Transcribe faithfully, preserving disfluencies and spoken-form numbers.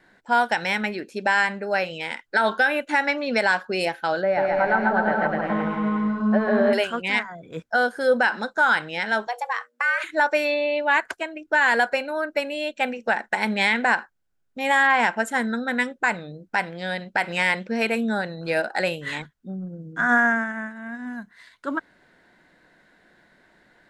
พ่อกับแม่มาอยู่ที่บ้านด้วยอย่างเงี้ยเราก็แทบไม่มีเวลาคุยกับเขาเลยอ่ะเพราะเรามัวแต่ทำงานเอออะไรอย่างเงี้ยเออคือแบบเมื่อก่อนเนี้ยเราก็จะแบบป่ะเราไปวัดกันดีกว่าเราไปนู่นไปนี่กันดีกว่าแต่อันเนี้ยแบบไม่ได้อ่ะเพราะฉันต้องมานั่งปั่นปั่นเงินปั่นงานเพื่อให้ได้เงินเยอะอะไรอย่างเงี้ยอืมอ่าก็